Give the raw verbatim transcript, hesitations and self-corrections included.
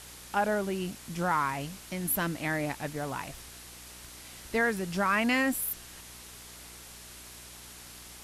utterly dry in some area of your life. There is a dryness